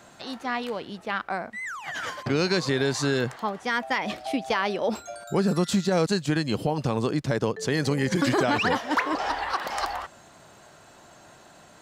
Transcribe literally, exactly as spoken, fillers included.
一加一，我一加二。格格写的是好加在去加油。我想说去加油，正觉得你荒唐的时候，一抬头，陈彦聪也就去加油。